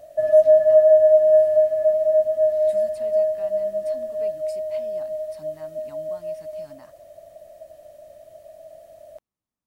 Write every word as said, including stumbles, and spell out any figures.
조수철 작가는 천구백육십팔 년 전남 영광에서 태어나